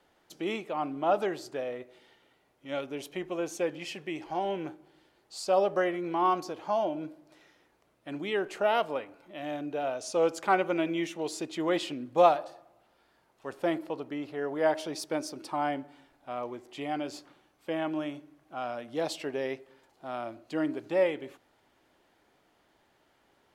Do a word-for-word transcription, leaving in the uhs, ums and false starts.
Speak on Mother's Day. You know, there's people that said you should be home celebrating moms at home, and we are traveling. And uh, so it's kind of an unusual situation, but we're thankful to be here. We actually spent some time uh, with Jana's family uh, yesterday uh, during the day before.